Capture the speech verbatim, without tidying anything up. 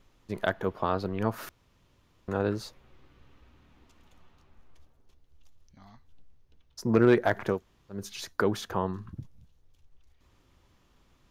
Using ectoplasm, you know what that is? No. It's literally ectoplasm, it's just ghost cum.